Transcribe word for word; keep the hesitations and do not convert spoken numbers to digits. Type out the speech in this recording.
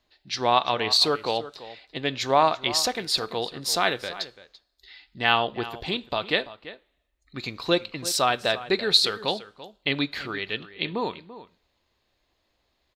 Draw out a circle, and then draw a second circle inside of it. Now, with the paint bucket, we can click inside that bigger circle, and we created a moon.